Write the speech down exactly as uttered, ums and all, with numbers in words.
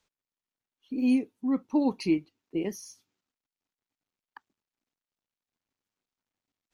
He reported this.